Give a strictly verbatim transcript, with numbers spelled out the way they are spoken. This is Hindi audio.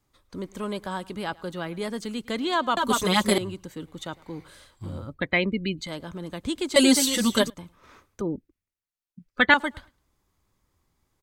तो मित्रों ने कहा कि भाई आपका जो आइडिया था चलिए करिए, अब आप कुछ नया करेंगी तो फिर कुछ आपको आपका टाइम भी बीत जाएगा। मैंने कहा ठीक है चलिए शुरू करते हैं। तो फटाफट